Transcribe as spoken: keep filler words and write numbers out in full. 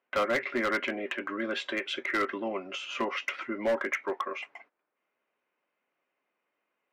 Directly originated real estate secured loans sourced through mortgage brokers.